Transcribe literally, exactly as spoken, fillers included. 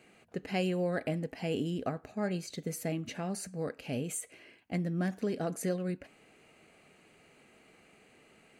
The payor and the payee are parties to the same child support case, and the monthly auxiliary